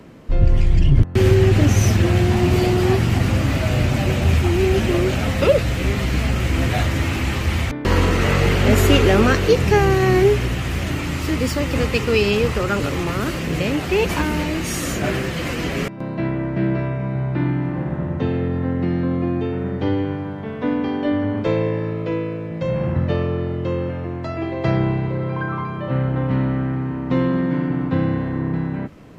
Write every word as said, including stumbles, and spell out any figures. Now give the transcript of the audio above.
Nasi lemak ikan. So this one kita take away untuk orang kat rumah. Then teh ais.